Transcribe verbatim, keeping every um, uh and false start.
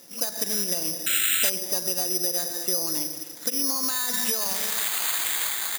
cinque aprile, festa della liberazione. Primo maggio,